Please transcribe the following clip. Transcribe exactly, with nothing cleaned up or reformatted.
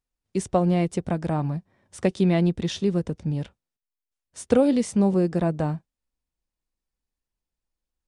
исполняя те программы, с какими они пришли в этот мир. Строились новые города.